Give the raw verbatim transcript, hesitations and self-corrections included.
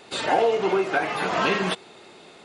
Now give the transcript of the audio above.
All the way back to men's